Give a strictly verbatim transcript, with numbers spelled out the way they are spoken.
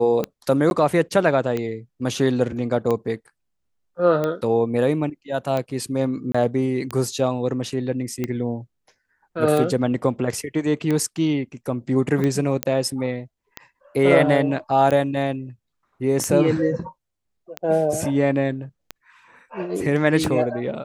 तब मेरे को काफ़ी अच्छा लगा था ये मशीन लर्निंग का टॉपिक। हाँ हाँ तो मेरा भी मन किया था कि इसमें मैं भी घुस जाऊं और मशीन लर्निंग सीख लूं। बट फिर हाँ जब मैंने कॉम्प्लेक्सिटी देखी उसकी कि कंप्यूटर विजन होता है इसमें, ए हाँ एन एन हाँ आर एन एन ये सी सब एन एस हाँ सी एन एन, नहीं, फिर मैंने सही है। छोड़ दिया।